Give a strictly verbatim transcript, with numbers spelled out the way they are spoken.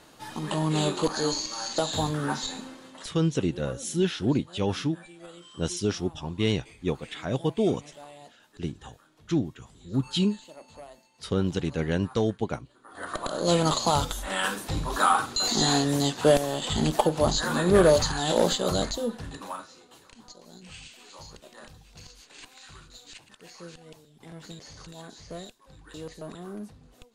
I'm gonna put this stuff on. 村子里的私塾里教书，那私塾旁边呀有个柴火垛子，里头住着狐精，村子里的人都不敢。eleven o'clock, and if uh, any cool boys in the Rudo tonight, we'll show that too. Until then, this is a Emerson Smart set. You don't know.